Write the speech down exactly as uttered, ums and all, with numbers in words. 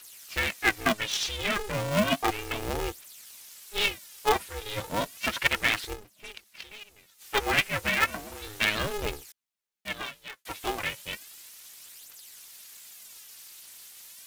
Siete nove siano om nu i offentlige rum, så skal det være sådan helt klinisk. Der må ikke være nogen ladning. Eller jeg forstår det ikke.